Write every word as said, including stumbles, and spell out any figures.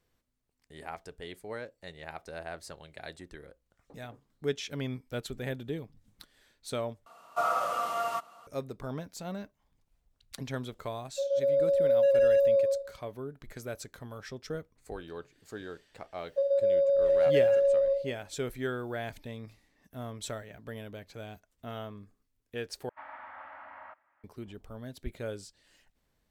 you have to pay for it, and you have to have someone guide you through it. Yeah, which, I mean, that's what they had to do. So, of the permits on it, in terms of cost, if you go through an outfitter, I think it's covered because that's a commercial trip. For your for your uh, canoe or rafting yeah. trip, sorry. Yeah, so if you're rafting, um, sorry, yeah, bringing it back to that, um, it's for include your permits because